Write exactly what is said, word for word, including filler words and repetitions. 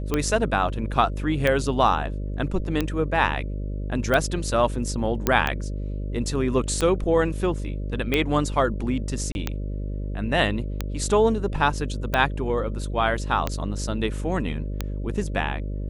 So he set about and caught three hares alive, and put them into a bag, and dressed himself in some old rags, until he looked so poor and filthy that it made one's heart bleed to see. And then he stole into the passage at the back door of the squire's house on the Sunday forenoon with his bag,